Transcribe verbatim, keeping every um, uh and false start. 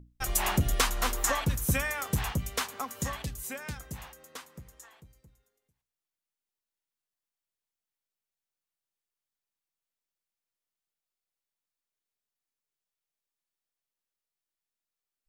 I'm from the town. I'm from the town.